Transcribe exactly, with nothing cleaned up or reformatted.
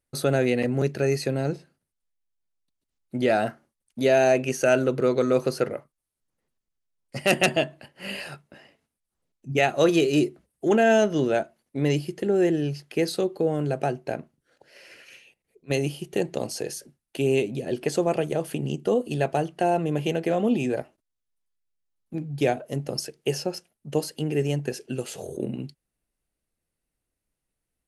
Suena bien, es muy tradicional. Ya, ya quizás lo pruebo con los ojos cerrados. Ya, oye, y una duda. Me dijiste lo del queso con la palta. Me dijiste entonces que ya el queso va rallado finito y la palta me imagino que va molida. Ya, entonces, esos dos ingredientes los junto.